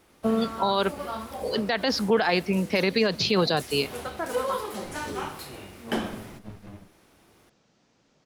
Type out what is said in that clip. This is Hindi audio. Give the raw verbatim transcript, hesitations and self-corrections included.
उम, और that is good I think therapy अच्छी हो जाती है।